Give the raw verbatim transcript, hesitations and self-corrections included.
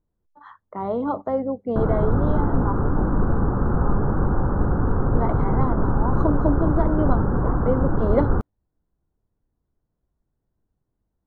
Cái Hậu Tây Du Ký đấy nó lại thấy là nó không không hấp dẫn như bằng bản Tây Du Ký đâu.